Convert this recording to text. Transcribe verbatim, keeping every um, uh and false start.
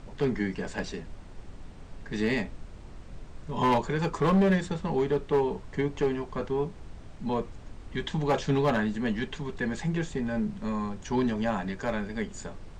어떤 교육이야 사실, 그지? 어 그래서 그런 면에 있어서는 오히려 또 교육적인 효과도 뭐 유튜브가 주는 건 아니지만 유튜브 때문에 생길 수 있는 어, 좋은 영향 아닐까라는 생각이 있어.